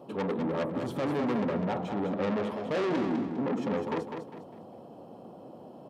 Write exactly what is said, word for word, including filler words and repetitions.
to one that you have, which is feminine women are naturally and almost wholly emotional, of course.